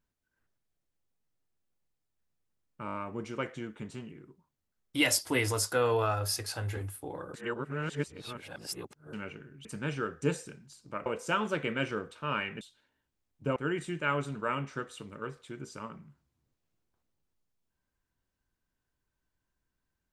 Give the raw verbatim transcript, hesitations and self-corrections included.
Uh, would you like to continue? Yes, please. Let's go uh, six hundred for measures. It's a measure of distance, but oh, it sounds like a measure of time. It's though thirty-two thousand round trips from the Earth to the Sun.